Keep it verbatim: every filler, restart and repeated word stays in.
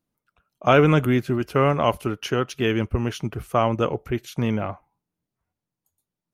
Ivan agreed to return after the church gave him permission to found the Oprichnina.